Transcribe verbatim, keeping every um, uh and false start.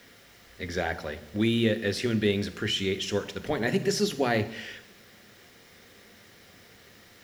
Exactly. We, uh, as human beings, appreciate short to the point. And I think this is why